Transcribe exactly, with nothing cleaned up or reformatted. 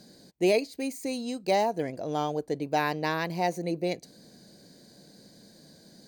The H B C U Gathering, along with the Divine Nine, has an event